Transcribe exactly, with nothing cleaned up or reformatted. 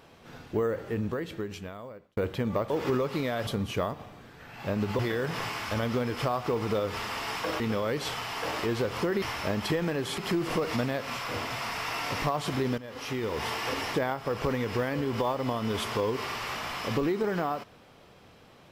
We're in Bracebridge now at uh, Tim Buck. We're looking at Hutchison's shop, and the book here, and I'm going to talk over the noise, is a thirty, and Tim and his two-foot Manette, possibly Manette shields. Staff are putting a brand new bottom on this boat. Believe it or not,